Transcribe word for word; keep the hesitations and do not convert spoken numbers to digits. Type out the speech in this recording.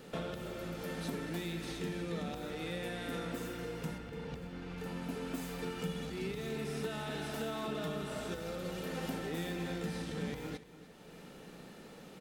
To reach you I am. The inside soul of soul in the strange